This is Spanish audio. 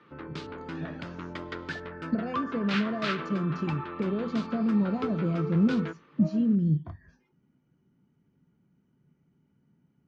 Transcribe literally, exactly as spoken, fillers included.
Rey se enamora de Chen-Chi, pero ella está enamorada de alguien más, Jimmy.